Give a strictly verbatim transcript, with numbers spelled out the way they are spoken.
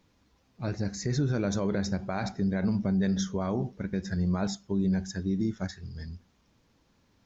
Els accessos a les obres de pas tindran un pendent suau perquè els animals puguin accedir-hi fàcilment.